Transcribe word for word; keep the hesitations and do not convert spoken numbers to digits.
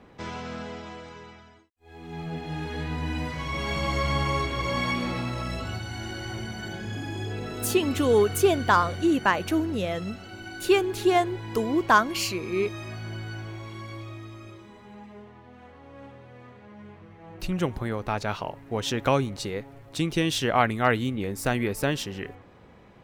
庆祝建党一百周年，天天读党史。听众朋友，大家好，我是高颖杰。今天是二零二一年三月三十日。